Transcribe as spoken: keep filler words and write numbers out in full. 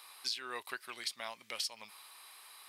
Zero quick release mount, the best on them.